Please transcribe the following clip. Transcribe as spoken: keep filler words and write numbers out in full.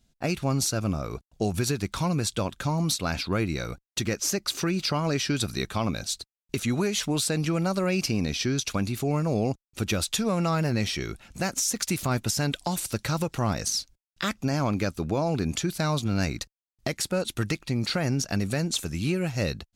eight one seven zero or visit economist.com slash radio to get six free trial issues of The Economist. If you wish, we'll send you another eighteen issues, twenty-four in all, for just two dollars and nine cents an issue. That's sixty-five percent off the cover price. Act now and get The World in two thousand eight. Experts predicting trends and events for the year ahead.